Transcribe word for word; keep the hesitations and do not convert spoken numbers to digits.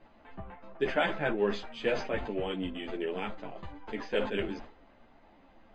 The trackpad works just like the one you'd use on your laptop, except that it was